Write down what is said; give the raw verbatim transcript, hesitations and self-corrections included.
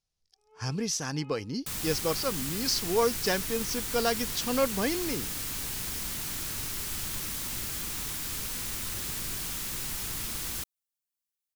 हाम्री सानी बहिनी यस वर्ष मिस वर्ल्ड च्याम्पियनसिपका लागि छनौट भइन् नि।